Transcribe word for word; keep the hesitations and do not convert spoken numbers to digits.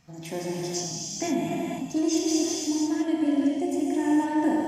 Bunu çözmek için değil mi? Gelişmiş ekipmanlar ve belirli de tekrarlandı.